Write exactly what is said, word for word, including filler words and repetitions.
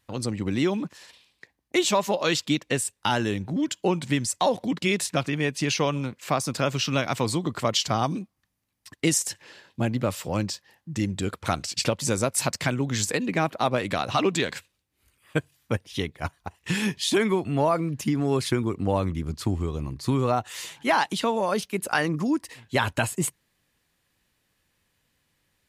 unserem Jubiläum. Ich hoffe, euch geht es allen gut und wem es auch gut geht, nachdem wir jetzt hier schon fast eine Dreiviertelstunde lang einfach so gequatscht haben, ist mein lieber Freund, dem Dirk Brandt. Ich glaube, dieser Satz hat kein logisches Ende gehabt, aber egal. Hallo Dirk. Völlig egal. Schönen guten Morgen, Timo. Schönen guten Morgen, liebe Zuhörerinnen und Zuhörer. Ja, ich hoffe, euch geht's allen gut. Ja, das ist